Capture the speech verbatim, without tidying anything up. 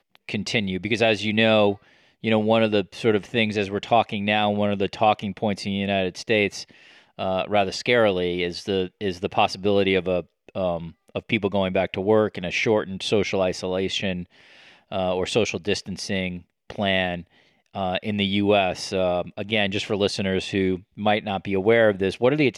continue? Because as you know, you know, one of the sort of things as we're talking now, one of the talking points in the United States, uh, rather scarily, is the is the possibility of a um, of people going back to work in a shortened social isolation uh, or social distancing plan uh, in the U S. Um, again, just for listeners who might not be aware of this, what are the